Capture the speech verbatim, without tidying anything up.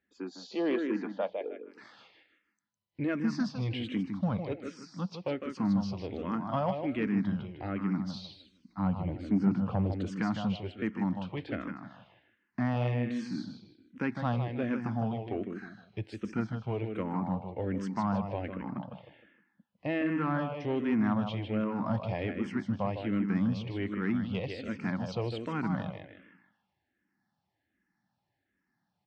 This is seriously defective. Now, this is an interesting point. Let's, let's focus on this a little. I often get into arguments, arguments, inverted commas, discussions with people on Twitter, and they claim that they have the Holy Book, it's the perfect Word of God, or inspired by God. And I draw the analogy, well, okay, it was written by human beings, do we agree? Yes, okay, well, so was Spider-Man.